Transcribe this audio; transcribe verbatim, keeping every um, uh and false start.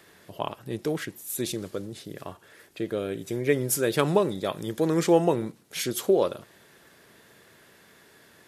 的话，那都是自性的本体啊。这个已经任意自在，像梦一样，你不能说梦是错的。